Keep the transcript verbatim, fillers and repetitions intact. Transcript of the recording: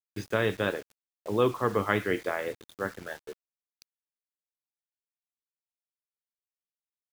is diabetic, a low-carbohydrate diet is recommended.